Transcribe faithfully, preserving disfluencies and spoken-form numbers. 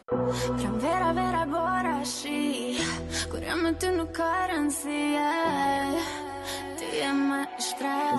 Kan vera vera bara si Corriamo tu no currency, yeah. Tu é mais estrada.